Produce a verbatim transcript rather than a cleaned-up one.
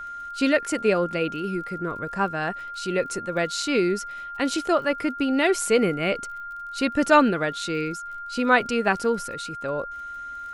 She looked at the old lady who could not recover, she looked at the red shoes, and she thought there could be no sin in it. She had put on the red shoes. She might do that also, she thought.